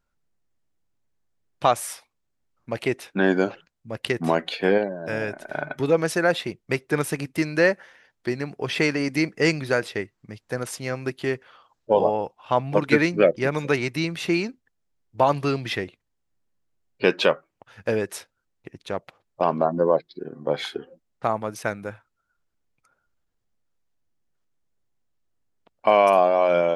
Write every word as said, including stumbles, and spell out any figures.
Pas. Maket. Neydi? Maket. Evet. Maket. Bu da mesela şey. McDonald's'a gittiğinde benim o şeyle yediğim en güzel şey. McDonald's'ın yanındaki Kola. o Patates hamburgerin kızartması. yanında yediğim şeyin bandığım bir şey. Ketçap. Evet. Ketçap. Tamam, ben de başlıyorum. Başlıyorum. Tamam, hadi sen de. Aa,